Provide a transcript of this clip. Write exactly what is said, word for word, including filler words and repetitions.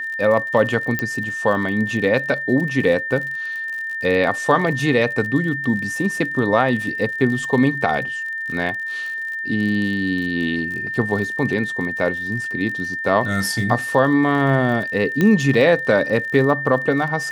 ela pode acontecer de forma indireta ou direta. É, a forma direta do YouTube, sem ser por live, é pelos comentários, né? E que eu vou respondendo os comentários dos inscritos e tal. Ah, sim. A forma é, indireta é pela própria narração